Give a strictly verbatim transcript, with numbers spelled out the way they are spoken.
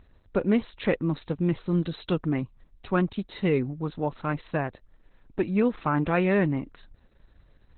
But Miss Tripp must have misunderstood me. Twenty-two was what I said. But you'll find I earn it.